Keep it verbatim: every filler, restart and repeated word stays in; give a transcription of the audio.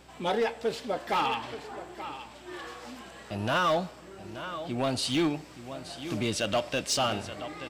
Maria Vesbaka. And now, and now he wants you, he wants you to be his adopted son. His adopted